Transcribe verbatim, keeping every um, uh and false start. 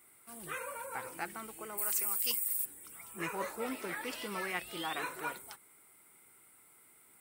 para estar dando colaboración aquí. Mejor junto el piso y me voy a alquilar al puerto.